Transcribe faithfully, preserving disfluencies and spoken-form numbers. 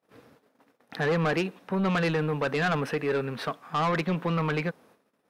அதே மாதிரி பூந்தமல்லியிலேருந்தும் பார்த்தீங்கன்னா நம்ம சைடு இருபது நிமிஷம், ஆவடிக்கும் பூந்தமல்லிக்கும்